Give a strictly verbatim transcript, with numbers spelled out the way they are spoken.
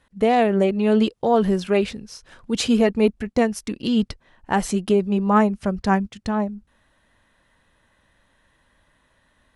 There lay nearly all his rations, which he had made pretence to eat, as he gave me mine from time to time.